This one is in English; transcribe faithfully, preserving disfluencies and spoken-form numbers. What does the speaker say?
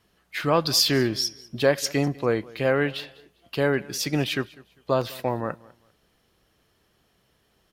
Throughout the series, Jak's gameplay carried carried a signature platformer.